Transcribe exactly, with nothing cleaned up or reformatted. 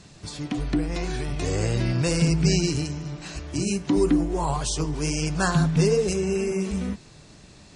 Then maybe it would wash away my pain.